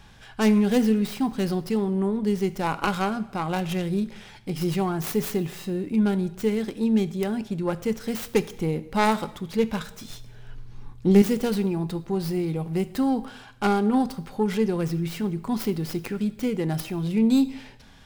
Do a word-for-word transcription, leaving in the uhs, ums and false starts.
à une résolution présentée au nom des États arabes par l'Algérie, exigeant un cessez-le-feu humanitaire immédiat qui doit être respecté par toutes les parties. Les États-Unis ont opposé leur veto à un autre projet de résolution du Conseil de sécurité des Nations Unies